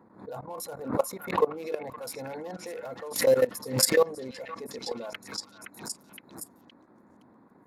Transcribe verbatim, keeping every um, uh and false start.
Las morsas del Pacífico migran estacionalmente a causa de la extensión del casquete polar.